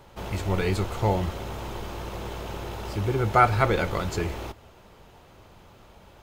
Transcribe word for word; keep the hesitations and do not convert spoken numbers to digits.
is what it is, or corn. It's a bit of a bad habit I've got into.